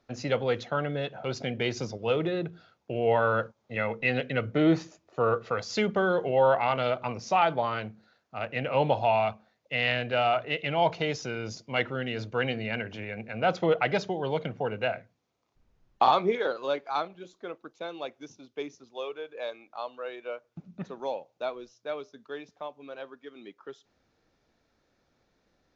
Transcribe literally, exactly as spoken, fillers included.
N C double A tournament hosting bases loaded, or you know in in a booth for for a super, or on a on the sideline uh, in Omaha. And uh, in all cases, Mike Rooney is bringing the energy, and, and that's what I guess what we're looking for today. I'm here. Like, I'm just gonna pretend like this is bases loaded, and I'm ready to to roll. That was that was the greatest compliment ever given me, Chris.